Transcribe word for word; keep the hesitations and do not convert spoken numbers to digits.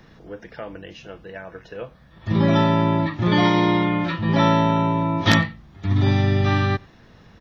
with the combination of the outer two.